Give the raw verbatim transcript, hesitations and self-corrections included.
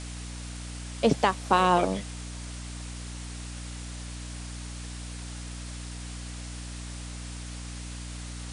Estafado.